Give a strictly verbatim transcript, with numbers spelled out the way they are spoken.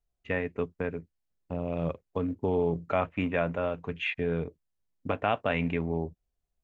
जाए तो फिर अ, उनको काफी ज्यादा कुछ बता पाएंगे वो।